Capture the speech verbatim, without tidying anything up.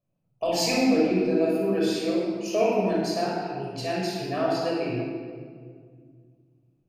El seu període de floració sol començar a mitjans-finals d'abril.